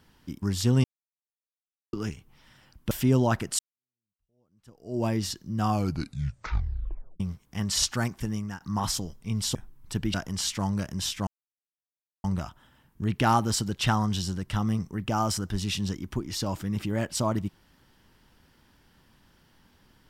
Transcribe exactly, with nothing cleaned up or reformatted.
resilient, but feel like it's important to always know that you can, and strengthening that muscle inside to be and stronger and stronger, regardless of the challenges that are coming, regardless of the positions that you put yourself in. If you're outside of your